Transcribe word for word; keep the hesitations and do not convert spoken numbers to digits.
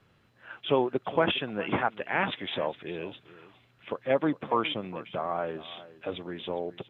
So the question that you have to ask yourself is, for every person that dies as a result